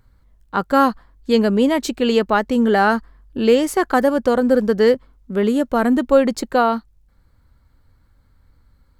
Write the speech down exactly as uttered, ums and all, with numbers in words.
அக்கா, எங்க மீனாட்சி கிளிய பாத்தீங்களா? லேசா கதவு தொறந்திருந்தது, வெளிய பறந்து போய்டுச்சுக்கா.